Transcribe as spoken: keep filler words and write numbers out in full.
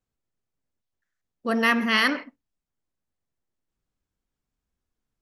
Quân Nam Hán.